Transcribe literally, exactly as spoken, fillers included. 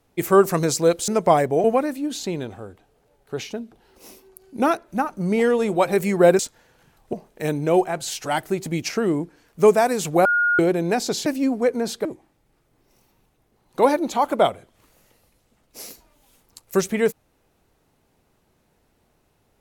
You've heard from his lips in the Bible. Well, what have you seen and heard, Christian? Not, not merely what have you read and know abstractly to be true, though that is well good and necessary. Have you witnessed God? Go ahead and talk about it. First Peter